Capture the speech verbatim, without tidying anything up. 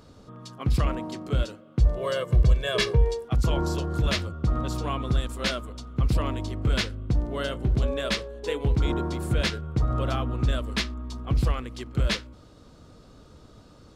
I'm trying to get better, wherever, whenever. I talk so clever, that's Ramaland forever. I'm trying to get better, wherever, whenever. They want me to be fettered, but I will never. I'm trying to get better.